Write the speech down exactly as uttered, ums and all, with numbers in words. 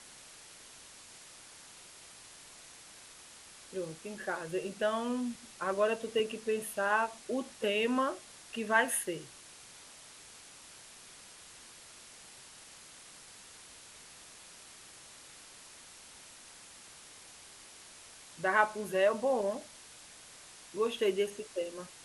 Pronto, em casa. Então, agora tu tem que pensar o tema que vai ser. Da Rapunzel, bom. Gostei desse tema.